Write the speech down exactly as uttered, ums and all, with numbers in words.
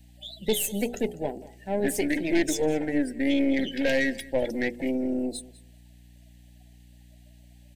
This liquid one, how is it used? This liquid one is being utilized for making